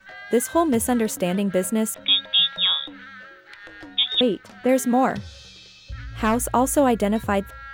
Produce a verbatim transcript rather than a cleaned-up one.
This whole misunderstanding business. Wait, there's more. House also identified